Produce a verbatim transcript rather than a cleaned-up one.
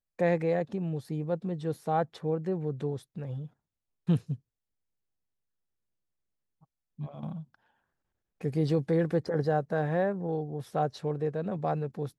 कह गया कि मुसीबत में जो साथ छोड़ दे वो दोस्त नहीं। हाँ, क्योंकि जो पेड़ पे चढ़ जाता है वो वो साथ छोड़ देता है ना, बाद में पूछ